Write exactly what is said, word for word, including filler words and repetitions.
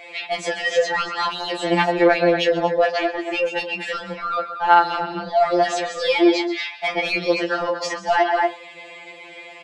And so this is wrong money, you can have your right range of what type of things make you feel more, um, more or less resilient and then able to cope. So what